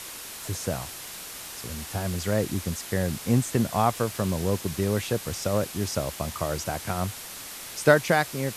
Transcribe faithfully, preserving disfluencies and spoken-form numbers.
to sell. So when the time is right, you can secure an instant offer from a local dealership or sell it yourself on Cars dot com. Start tracking your